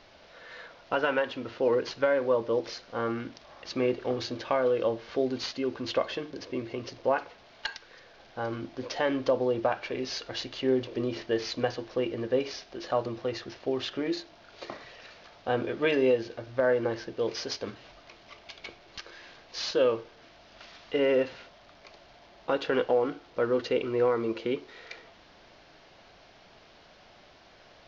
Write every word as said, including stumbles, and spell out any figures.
As I mentioned before, it's very well built. Um, it's made almost entirely of folded steel construction that's been painted black. Um, the ten double A batteries are secured beneath this metal plate in the base that's held in place with four screws. Um, it really is a very nicely built system. So, if I turn it on by rotating the arming key,